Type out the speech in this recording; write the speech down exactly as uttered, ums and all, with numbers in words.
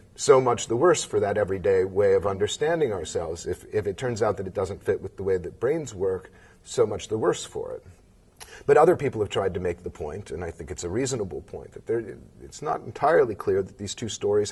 So much the worse for that everyday way of understanding ourselves. If, if it turns out that it doesn't fit with the way that brains work, so much the worse for it. But other people have tried to make the point, and I think it's a reasonable point, that there, it's not entirely clear that these two stories